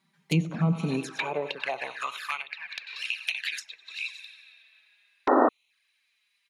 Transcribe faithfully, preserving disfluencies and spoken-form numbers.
These consonants patter together both phonotactically and acoustically.